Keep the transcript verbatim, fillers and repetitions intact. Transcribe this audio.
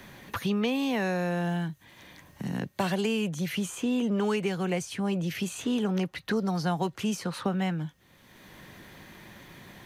Primer, euh, euh, parler est difficile, nouer des relations est difficile, on est plutôt dans un repli sur soi-même.